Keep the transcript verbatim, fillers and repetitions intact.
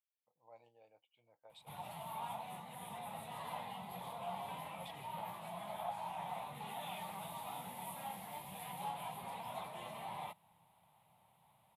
vanilya ile tütünle karşılaştırdım.